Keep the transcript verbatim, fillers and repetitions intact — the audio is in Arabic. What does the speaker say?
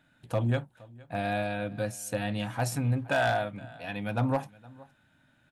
ايطاليا. آه بس يعني حاسس ان انت يعني ما دام رحت